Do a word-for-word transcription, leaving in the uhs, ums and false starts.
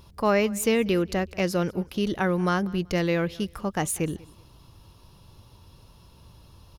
কয়েৎজেৰ দেউতাক এজন উকীল আৰু মাক বিদ্যালয়ৰ শিক্ষক আছিল।